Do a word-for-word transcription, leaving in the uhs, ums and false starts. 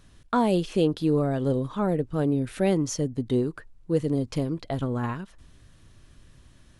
"I think you are a little hard upon your friend," said the Duke, with an attempt at a laugh.